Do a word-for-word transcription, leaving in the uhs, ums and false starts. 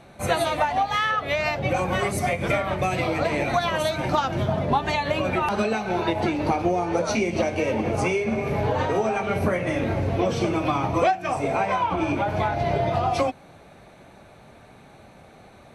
You have to respect everybody when they are. We're link up. Mommy, I link up. I'm going to learn the thing because I'm going to change again. See? The whole of my friend name, Moshinama, go easy, I am here.